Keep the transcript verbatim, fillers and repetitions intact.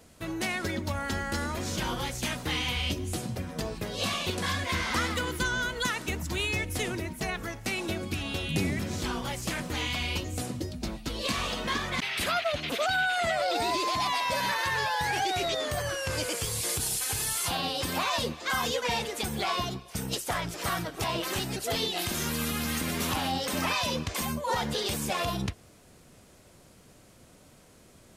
Hey, hey, what do you say?